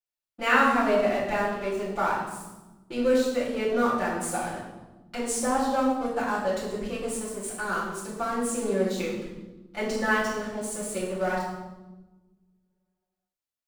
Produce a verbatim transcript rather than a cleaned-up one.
Now, however, it bound Ruth advice. He wished that he had not done so, and started off with the other to the Pegasus's arms to find Senor Jupe, and denied him her sissy the right